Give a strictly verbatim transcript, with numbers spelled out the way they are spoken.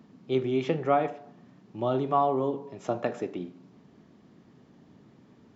Aviation Drive Merlimau Road and Suntec City